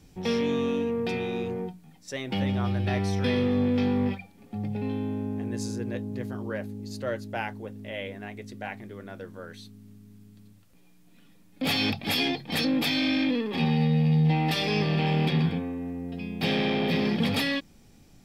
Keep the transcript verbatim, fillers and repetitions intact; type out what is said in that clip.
G, D. Same thing on the next string. And this is a different riff. It starts back with A, and that gets you back into another verse.